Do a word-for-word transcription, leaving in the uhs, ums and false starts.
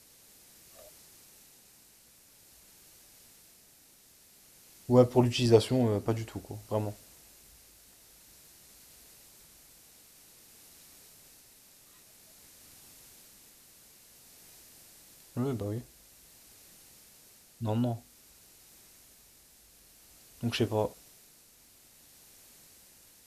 Ouais, pour l'utilisation, euh, pas du tout, quoi. Vraiment. Oui, bah oui. Non, non. Donc je sais pas.